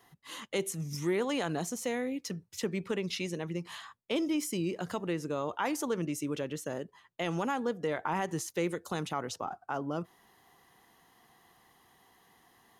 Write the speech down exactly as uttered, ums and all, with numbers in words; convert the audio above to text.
It's really unnecessary to to be putting cheese in everything. In D C, a couple days ago, I used to live in D C, which I just said. And when I lived there, I had this favorite clam chowder spot. I love